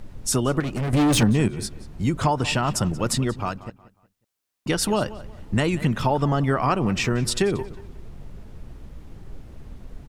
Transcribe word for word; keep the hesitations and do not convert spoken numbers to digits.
Celebrity interviews or news, you call the shots on what's in your podcast. Guess what? Now you can call them on your auto insurance too.